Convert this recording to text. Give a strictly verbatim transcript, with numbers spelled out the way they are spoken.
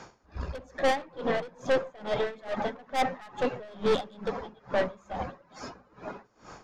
Its current United States Senators are Democrat Patrick Leahy and Independent Bernie Sanders.